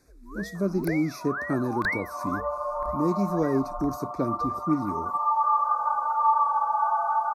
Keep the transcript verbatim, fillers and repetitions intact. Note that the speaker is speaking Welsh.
Os fyddi i eisiau panel o goffi, wneud i ddweud wrth y plant i chwilio.